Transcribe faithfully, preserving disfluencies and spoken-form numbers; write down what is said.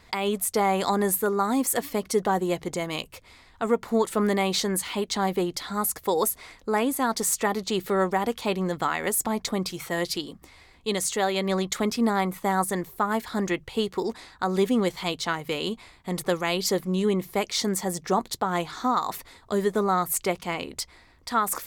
AIDS Day honours the lives affected by the epidemic. A report from the nation's H I V task force lays out a strategy for eradicating the virus by twenty thirty. In Australia, nearly twenty-nine thousand five hundred people are living with H I V, and the rate of new infections has dropped by half over the last decade. Task